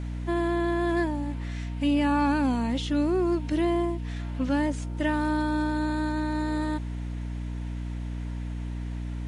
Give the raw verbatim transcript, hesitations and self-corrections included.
या शुभ्र वस्त्रा